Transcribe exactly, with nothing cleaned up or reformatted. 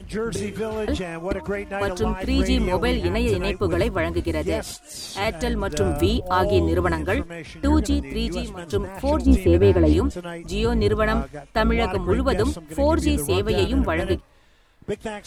மற்றும் three G mobile இணைய இணைப்புகளை வழங்குகிறது. ஏர்டெல் மற்றும் வி ஆகிய நிறுவனங்கள் டூ ஜி, த்ரீ ஜி மற்றும் ஃபோர் ஜி சேவைகளையும், ஜியோ நிறுவனம் தமிழகம் முழுவதும் ஃபோர் ஜி சேவையையும் வழங்குகிறது.